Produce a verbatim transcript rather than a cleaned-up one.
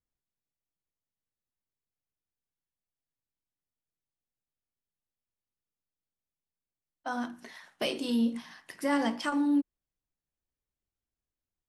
Vâng ạ. Vậy thì thực ra là trong